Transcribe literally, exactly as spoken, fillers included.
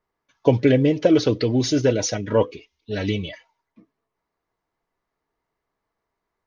Complementa los autobuses de la San Roque, la línea.